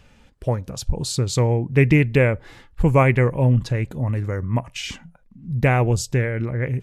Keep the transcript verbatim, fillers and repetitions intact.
point, I suppose. So, so they did uh, provide their own take on it very much. That was their like